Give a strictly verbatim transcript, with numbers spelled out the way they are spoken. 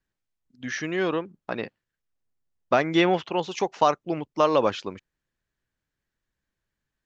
düşünüyorum. Hani ben Game of Thrones'a çok farklı umutlarla başlamıştım.